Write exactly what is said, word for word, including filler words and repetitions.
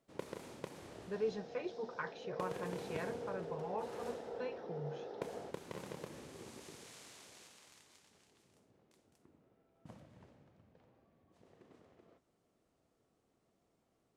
Der is in Facebook-aksje organisearre foar it behâld fan it ferpleechhûs.